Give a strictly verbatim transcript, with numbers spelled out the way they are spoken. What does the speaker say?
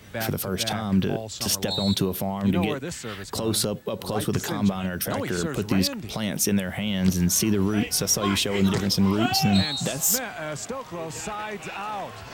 back for the first time to, to step long. onto a farm, you to get close up, up close like with a combine or a tractor, no, put these Randy. plants in their hands and see the roots. I saw you showing the difference in roots, and that's. Uh, Stokelo sides out.